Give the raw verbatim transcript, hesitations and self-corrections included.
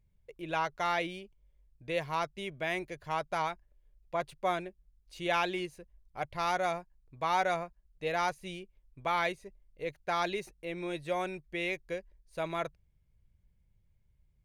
इलाक़ाइ देहाती बैङ्क खाता पचपन, छिआलिस, अठारह, बारह, तेरासी, बाइस, एकतालीस ऐमेज़ौन पे'क समर्थन करैत अछि ?